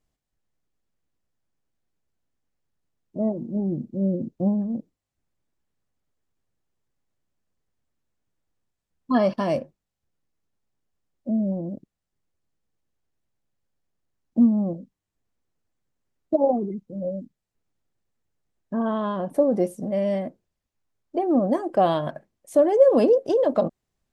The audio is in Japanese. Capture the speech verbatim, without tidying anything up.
うん、うん、うん、うん。はい、はい。うん、うん。そうですね。ああ、そうですね。でもなんか、それでもいい、いいのかも